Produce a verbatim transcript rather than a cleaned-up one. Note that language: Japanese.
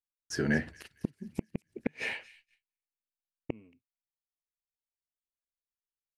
ですよね。うん。